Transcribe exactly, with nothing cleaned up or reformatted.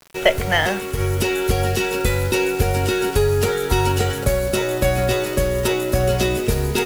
thickness.